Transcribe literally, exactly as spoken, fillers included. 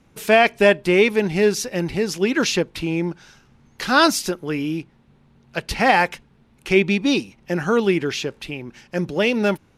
The fact that Dave and his and his leadership team constantly attack K B B and her leadership team and blame them